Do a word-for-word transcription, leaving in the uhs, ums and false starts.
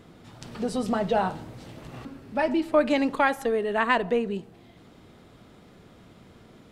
This was my job. Right before getting incarcerated, I had a baby.